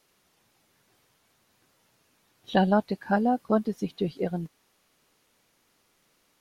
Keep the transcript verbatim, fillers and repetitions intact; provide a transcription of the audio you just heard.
Charlotte Kalla konnte sich durch ihren